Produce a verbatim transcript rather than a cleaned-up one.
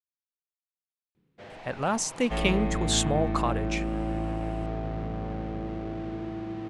At last they came to a small cottage.